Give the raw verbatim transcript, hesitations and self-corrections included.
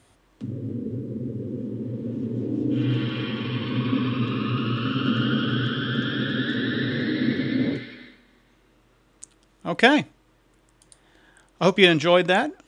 Okay. I hope you enjoyed that.